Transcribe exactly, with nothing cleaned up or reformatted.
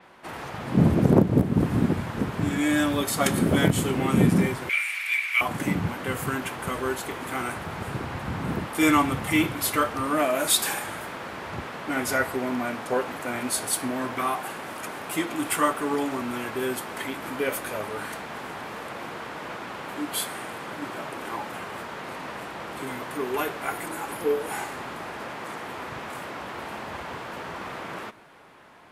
And it looks like eventually one of these days I'm going to think about painting my differential cover. It's getting kind of thin on the paint and starting to rust. Not exactly one of my important things. It's more about keeping the truck a-rolling than it is painting the diff cover. Oops. I'm going to put a light back in that hole.